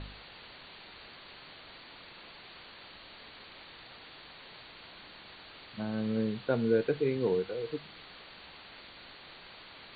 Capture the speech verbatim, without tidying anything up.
À, tầm giờ trước khi đi ngủ tớ thích